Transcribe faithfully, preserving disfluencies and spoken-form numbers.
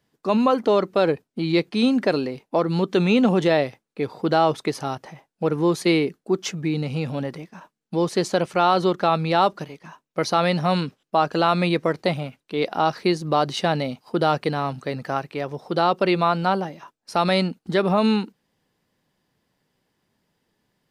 مکمل طور پر یقین کر لے اور مطمئن ہو جائے کہ خدا اس کے ساتھ ہے اور وہ اسے کچھ بھی نہیں ہونے دے گا، وہ اسے سرفراز اور کامیاب کرے گا۔ پر سامعین، ہم پاک کلام میں یہ پڑھتے ہیں کہ آخذ بادشاہ نے خدا کے نام کا انکار کیا، وہ خدا پر ایمان نہ لایا۔ سامعین، جب ہم